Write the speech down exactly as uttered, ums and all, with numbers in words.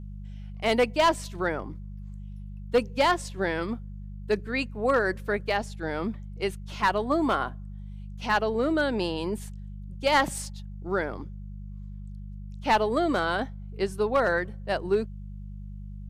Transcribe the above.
and a guest room. The guest room, the Greek word for guest room, is kataluma. Kataluma means guest room. Kataluma is the word that Luke